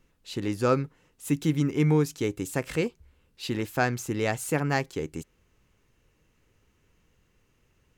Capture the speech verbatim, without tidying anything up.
Chez les hommes, c'est Kevin Emos qui a été sacré. Chez les femmes, c'est Léa Serna qui a été